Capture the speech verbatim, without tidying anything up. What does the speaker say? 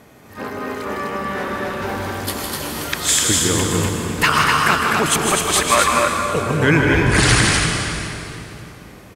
수염은 다 깎고 싶었지만 오늘